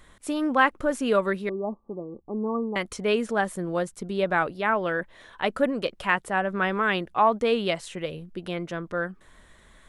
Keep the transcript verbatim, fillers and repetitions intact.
Seeing Black Pussy over here yesterday, and knowing that today's lesson was to be about Yowler, I couldn't get cats out of my mind all day yesterday, began Jumper.